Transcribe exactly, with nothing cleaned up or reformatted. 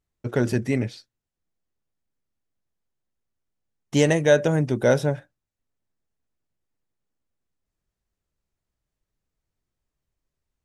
Los calcetines. ¿Tienes gatos en tu casa?